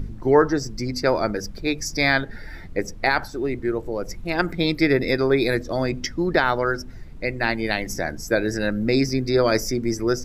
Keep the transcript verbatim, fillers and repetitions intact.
gorgeous detail on this cake stand. It's absolutely beautiful. It's hand painted in Italy, and it's only two dollars and ninety-nine cents. That is an amazing deal. I see these listed